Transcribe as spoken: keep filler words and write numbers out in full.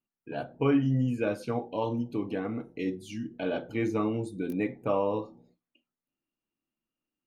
La pollinisation ornithogame est due à la présence de nectar.